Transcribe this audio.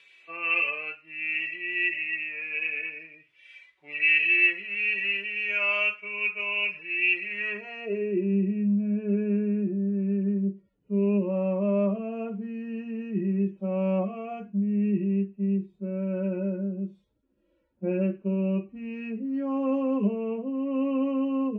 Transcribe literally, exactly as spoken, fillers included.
et opio